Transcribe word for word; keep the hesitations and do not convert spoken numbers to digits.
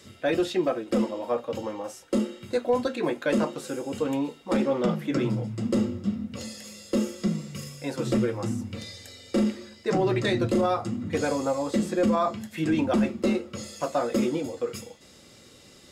ライドシンバルといったのがわかるかと思います。で、この時もいっかいタップするごとに、まあ、いろんなフィルインを演奏してくれます。で、戻りたいときは、ペダルを長押しすれば、フィルインが入って、パターン A に戻ると。